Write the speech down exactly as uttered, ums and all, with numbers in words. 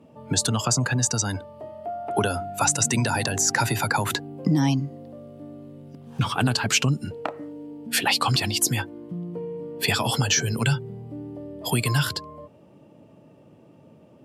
Müsste noch was im Kanister sein. Oder was das Ding da halt als Kaffee verkauft. Nein. Noch anderthalb Stunden. Vielleicht kommt ja nichts mehr. Wäre auch mal schön, oder? Ruhige Nacht.